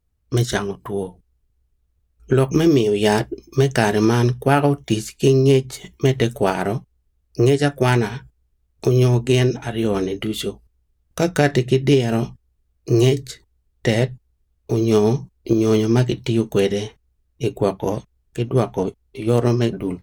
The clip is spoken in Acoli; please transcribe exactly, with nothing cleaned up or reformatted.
me cango two. Lok me miyo yat me kare man kwako tic ki ngec me tekwaro, ngec akwana onyo gin aryo ni ducu. Kakati ki diro, ngec, tet, onyo nyonyo ma kitiyo kwede i gwoko ki dwoko yoro me dul.